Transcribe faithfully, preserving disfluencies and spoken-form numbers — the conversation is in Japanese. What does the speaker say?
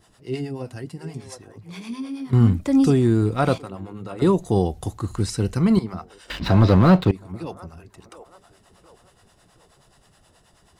栄養が足りてないんですよ。うん、という新たな問題をこう克服するために今さまざまな取り組みが行われていると。